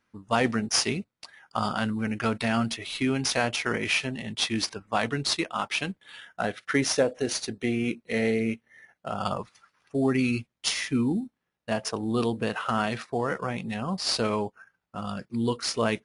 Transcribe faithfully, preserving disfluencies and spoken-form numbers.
vibrancy. Uh, and we're going to go down to hue and saturation and choose the vibrancy option. I've preset this to be a uh, forty-two. That's a little bit high for it right now, so uh, it looks like